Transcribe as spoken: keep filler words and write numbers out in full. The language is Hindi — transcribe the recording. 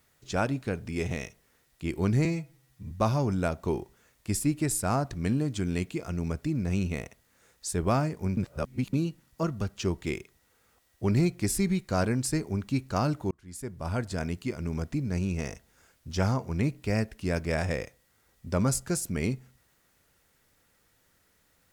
जारी कर दिए हैं कि उन्हें बहाउल्लाह को किसी के साथ मिलने जुलने की अनुमति नहीं है सिवाय उन पत्नी और बच्चों के। उन्हें किसी भी कारण से उनकी काल कोठरी से बाहर जाने की अनुमति नहीं है जहां उन्हें कैद किया गया है। दमस्कस में